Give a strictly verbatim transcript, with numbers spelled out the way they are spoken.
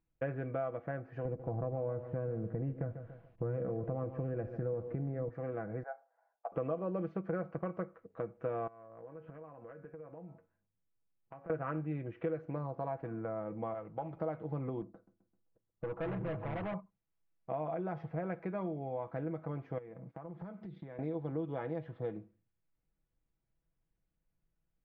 لازم بقى ابقى فاهم في شغل الكهرباء وفي شغل الميكانيكا و- وطبعا شغل الاساسي اللي هو الكيمياء وشغل الاجهزه. حتى النهارده والله بالصدفه كده افتكرتك، كانت آه، وانا شغال على معده كده بامب، حصلت عندي مشكله اسمها طلعت ال- الم- البامب طلعت اوفرلود. فبكلم بتوع الكهرباء، اه قال لي هشوفها لك كده واكلمك كمان شويه، فانا ما فهمتش يعني ايه اوفرلود ويعني ايه اشوفها لي.